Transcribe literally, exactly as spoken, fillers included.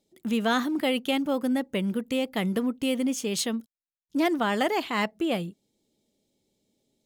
വിവാഹം കഴിക്കാൻ പോകുന്ന പെൺകുട്ടിയെ കണ്ടുമുട്ടിയതിന് ശേഷം ഞാൻ വളരെ ഹാപ്പിയായി.